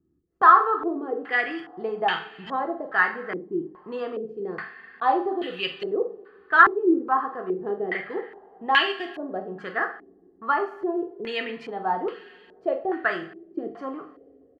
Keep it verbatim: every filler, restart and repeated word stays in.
సార్వభౌమాధికారి లేదా భారత కార్యదర్శి నియమించిన ఐదుగురు వ్యక్తులు కార్యనిర్వాహక విభాగాలకు నాయకత్వం వహించగా వైస్రాయ్ నియమించిన వారు చట్టంపై చర్చలు,